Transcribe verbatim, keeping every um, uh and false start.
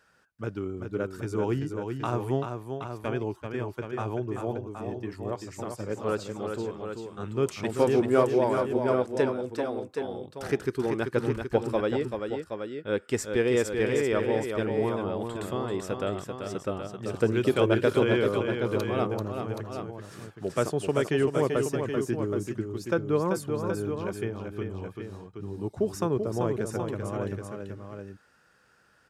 Bah de, bah de, de la trésorerie, trésorerie avant, avant, qui avant, permet de recruter en fait avant de vendre avant des joueurs, sachant que ça va être relativement tôt. Un autre chantier. Il vaut mieux avoir, vaut mieux avoir tellement temps, très très tôt dans le mercato pour pouvoir travailler, travailler, qu'espérer, espérer et avoir bien loin en toute fin et ça t'a, ça t'a, ça t'a niqué ton mercato. Bon, passons sur Bakayoko, on va passer du Stade de Reims. On a déjà fait nos courses, notamment avec Hassan Camara.